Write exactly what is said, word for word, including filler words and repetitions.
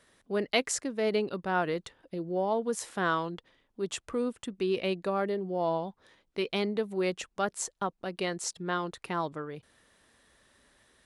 When excavating about it, a wall was found which proved to be a garden wall, the end of which butts up against Mount Calvary.